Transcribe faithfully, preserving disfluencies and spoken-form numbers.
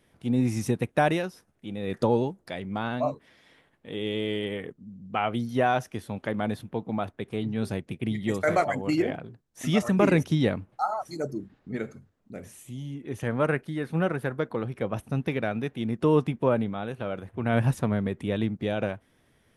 Tiene diecisiete hectáreas, tiene de todo, caimán, Wow. eh, babillas, que son caimanes un poco más pequeños, hay tigrillos, Está en hay pavo Barranquilla. real. En Sí, está en Barranquilla. Barranquilla. Ah, mira tú, mira tú. Dale. Sí, está en Barranquilla, es una reserva ecológica bastante grande, tiene todo tipo de animales. La verdad es que una vez hasta me metí a limpiar